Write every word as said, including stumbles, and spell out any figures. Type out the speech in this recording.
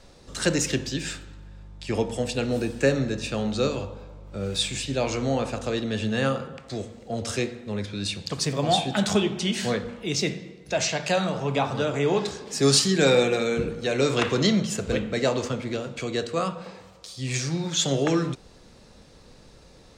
très descriptif, qui reprend finalement des thèmes des différentes œuvres, euh, suffit largement à faire travailler l'imaginaire pour entrer dans l'exposition. Donc c'est vraiment Ensuite, introductif, ouais. et c'est à chacun, regardeur et autres. C'est aussi, le, le, il y a l'œuvre éponyme qui s'appelle oui. Bagarre, Dauphin, Purgatoire, qui joue son rôle de